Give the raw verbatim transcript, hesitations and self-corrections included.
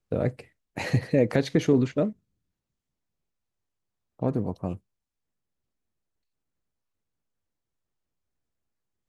Bak. Kaç kaç oldu şu an? Hadi bakalım.